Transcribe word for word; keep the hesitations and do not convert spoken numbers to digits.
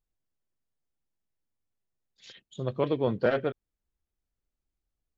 Sono d'accordo con te